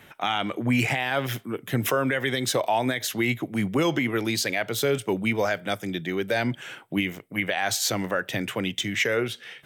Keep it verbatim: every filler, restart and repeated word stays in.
Um, we have confirmed everything. So all next week we will be releasing episodes, but we will have nothing to do with them. We've we've asked some of our ten twenty-two shows